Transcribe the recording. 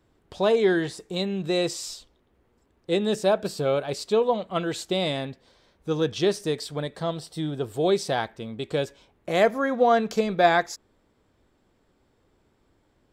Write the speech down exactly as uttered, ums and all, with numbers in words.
players in this in this episode. I still don't understand the logistics when it comes to the voice acting, because everyone came back.